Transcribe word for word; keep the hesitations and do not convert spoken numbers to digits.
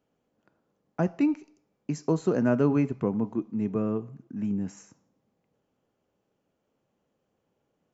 I think it's also another way to promote good neighbourliness